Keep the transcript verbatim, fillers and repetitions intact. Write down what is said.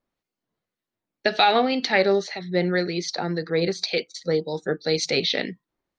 The following titles have been released on the Greatest Hits label for PlayStation.